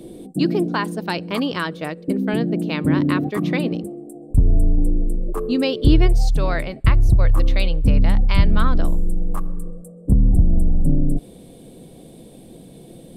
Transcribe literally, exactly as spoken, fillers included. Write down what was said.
You can classify any object in front of the camera after training. You may even store and export the training data and model.